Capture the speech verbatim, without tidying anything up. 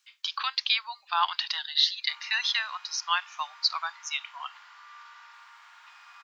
Die Kundgebung war unter der Regie der Kirche und des Neuen Forums organisiert worden.